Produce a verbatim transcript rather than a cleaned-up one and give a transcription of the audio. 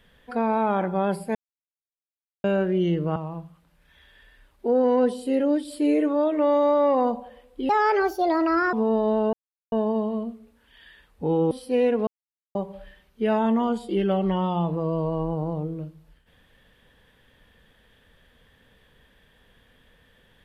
Carvas viva. Uscir, uscir volò. Piano si lo navo. Uscir volò. Janos Ilonavol.